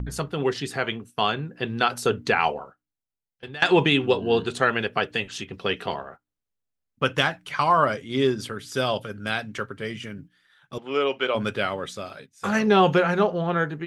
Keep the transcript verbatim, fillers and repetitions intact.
something where she's having fun and not so dour. And that will be what will determine if I think she can play Kara. But that Kara is herself in that interpretation a little bit on the dour side. So. I know, but I don't want her to be.